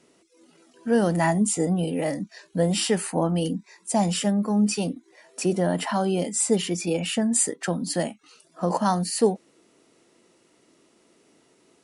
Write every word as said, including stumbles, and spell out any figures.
若有男子女人闻是佛名，赞声恭敬，即得超越四十劫生死重罪，何况速